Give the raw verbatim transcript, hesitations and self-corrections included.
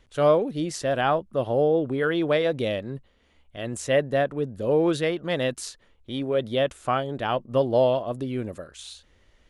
So he set out the whole weary way again, and said that with those eight minutes he would yet find out the law of the universe.